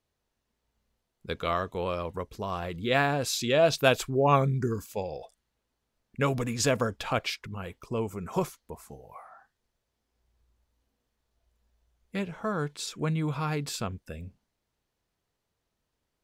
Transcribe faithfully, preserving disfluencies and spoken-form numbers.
The gargoyle replied, "Yes, yes, that's wonderful. Nobody's ever touched my cloven hoof before." It hurts when you hide something.